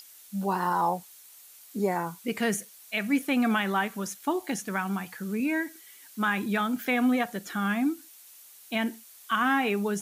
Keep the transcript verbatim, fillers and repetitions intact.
Wow. Yeah. Because everything in my life was focused around my career, my young family at the time. And I was